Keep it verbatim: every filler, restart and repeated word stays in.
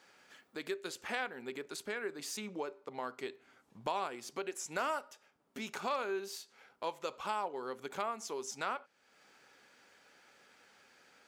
They get this pattern. They get this pattern. They see what the market buys. But it's not because of the power of the console. It's not